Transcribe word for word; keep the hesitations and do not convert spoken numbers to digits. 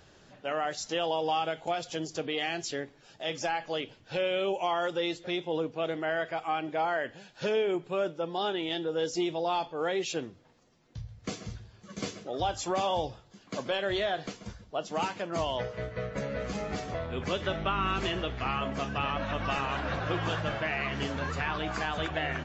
There are still a lot of questions to be answered. Exactly who are these people who put America on guard? Who put the money into this evil operation? Well, let's roll. Or better yet, let's rock and roll. Who put the bomb in the bomb, ba bomb, ba bomb? Who put the ban in the tally, tally, ban?